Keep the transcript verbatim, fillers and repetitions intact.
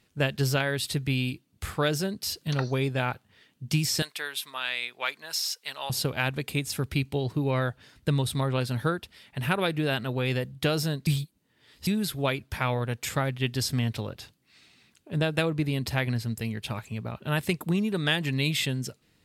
that desires to be present in a way that decenters my whiteness and also advocates for people who are the most marginalized and hurt? And how do I do that in a way that doesn't use white power to try to dismantle it? And that, that would be the antagonism thing you're talking about. And I think we need imaginations